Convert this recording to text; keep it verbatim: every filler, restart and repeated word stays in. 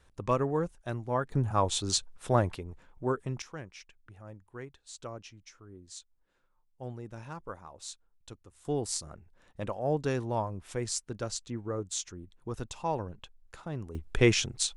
The Butterworth and Larkin houses flanking were entrenched behind great stodgy trees. Only the Happer house took the full sun, and all day long faced the dusty road street with a tolerant, kindly patience.